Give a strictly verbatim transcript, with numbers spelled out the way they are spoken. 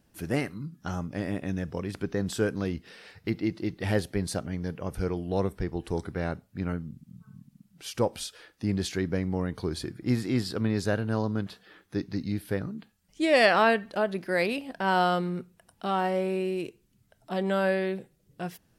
for them um, and, and their bodies. But then certainly it, it, it has been something that I've heard a lot of people talk about, you know, stops the industry being more inclusive. Is, is I mean, is that an element that, that you found? Yeah, I'd, I'd agree. Um, I I know a